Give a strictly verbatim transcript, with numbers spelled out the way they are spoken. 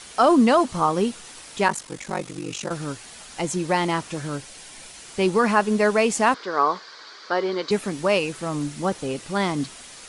"Oh no, Polly," Jasper tried to reassure her as he ran after her. They were having their race after all, but in a different way from what they had planned.